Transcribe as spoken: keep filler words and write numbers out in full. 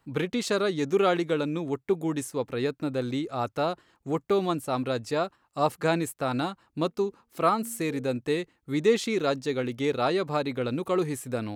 ಬ್ರಿಟಿಷರ ಎದುರಾಳಿಗಳನ್ನು ಒಟ್ಟುಗೂಡಿಸುವ ಪ್ರಯತ್ನದಲ್ಲಿ ಆತ ಒಟ್ಟೋಮನ್ ಸಾಮ್ರಾಜ್ಯ, ಅಫ್ಘಾನಿಸ್ತಾನ ಮತ್ತು ಫ್ರಾನ್ಸ್ ಸೇರಿದಂತೆ ವಿದೇಶಿ ರಾಜ್ಯಗಳಿಗೆ ರಾಯಭಾರಿಗಳನ್ನು ಕಳುಹಿಸಿದನು.